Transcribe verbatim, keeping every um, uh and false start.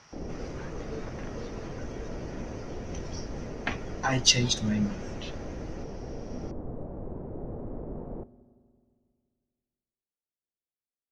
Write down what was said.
I changed my mind.